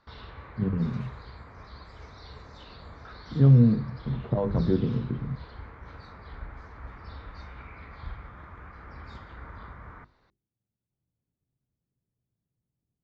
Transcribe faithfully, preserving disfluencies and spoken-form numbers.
嗯，用什么 cloud computing 也不行。